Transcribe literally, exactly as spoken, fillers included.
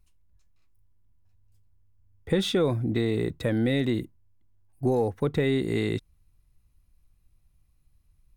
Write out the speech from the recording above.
Peso nde tammere goo fotay e